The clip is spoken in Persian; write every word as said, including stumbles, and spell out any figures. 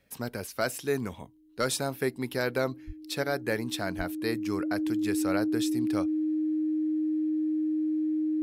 قسمت از فصل نهم. داشتم فکر میکردم چقدر در این چند هفته جرأت و جسارت داشتیم تا